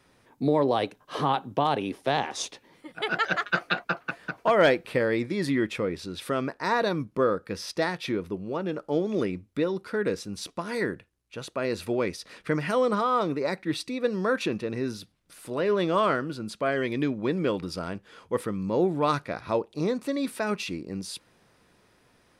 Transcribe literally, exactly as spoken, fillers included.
More like hot body fast. All right, Carrie, these are your choices. From Adam Burke, a statue of the one and only Bill Curtis, inspired just by his voice. From Helen Hong, the actor Stephen Merchant and his flailing arms, inspiring a new windmill design. Or from Mo Rocca, how Anthony Fauci inspired